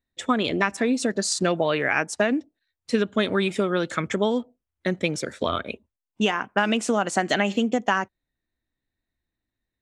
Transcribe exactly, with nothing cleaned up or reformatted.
twenty. And that's how you start to snowball your ad spend to the point where you feel really comfortable and things are flowing. Yeah, that makes a lot of sense. And I think that that